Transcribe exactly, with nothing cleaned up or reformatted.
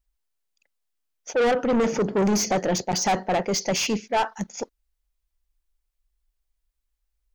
Fou el primer futbolista traspassat per aquesta xifra